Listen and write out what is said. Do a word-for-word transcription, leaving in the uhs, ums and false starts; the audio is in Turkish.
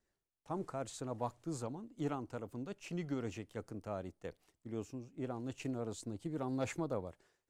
tam karşısına baktığı zaman İran tarafında Çin'i görecek yakın tarihte. Biliyorsunuz İran'la Çin arasındaki bir anlaşma da var.